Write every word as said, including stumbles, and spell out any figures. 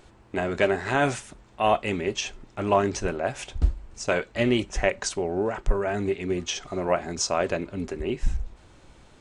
Now we're going to have our image aligned to the left, so any text will wrap around the image on the right hand side and underneath.